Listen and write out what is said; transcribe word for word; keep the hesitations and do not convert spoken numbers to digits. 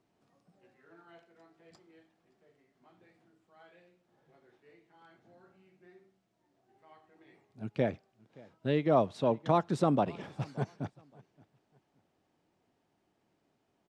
If you're interested on taking it, you take it Monday through Friday, whether daytime or evening, you talk to me. Okay. Okay. There you go. So talk to somebody.